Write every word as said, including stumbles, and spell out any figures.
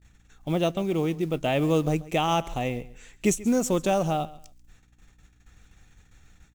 और मैं चाहता हूँ कि रोहित ही बताए, बिकॉज भाई क्या था ये, किसने सोचा था